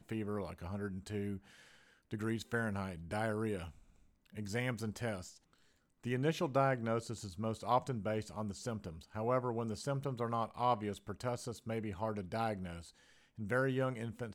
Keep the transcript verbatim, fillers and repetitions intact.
fever like one hundred two degrees Fahrenheit, diarrhea. Exams and tests. The initial diagnosis is most often based on the symptoms. However, when the symptoms are not obvious, pertussis may be hard to diagnose. In very young infants,